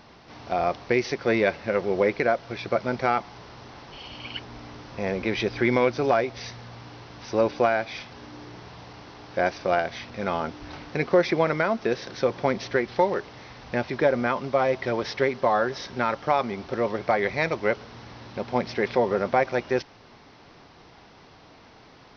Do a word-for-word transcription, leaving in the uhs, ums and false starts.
Uh, basically, uh, it will wake it up, push the button on top, and it gives you three modes of lights: slow flash, fast flash, and on. And of course you want to mount this so it points straight forward. Now if you've got a mountain bike uh, with straight bars, not a problem. You can put it over by your handle grip, it'll point straight forward. But on a bike like this,